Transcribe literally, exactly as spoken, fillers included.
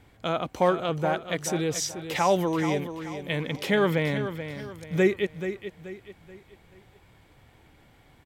uh, a part uh, of that Exodus, that Exodus Calvary, Calvary and, and, and, and caravan. caravan. They, it, they, it, they, it, they,